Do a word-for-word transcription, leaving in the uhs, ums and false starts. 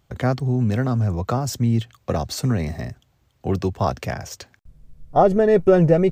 وبرکاتہ۔ میرا نام ہے وقاص میر اور آپ سن رہے ہیں اردو پوڈ کاسٹ۔ آج میں نے پینڈیمک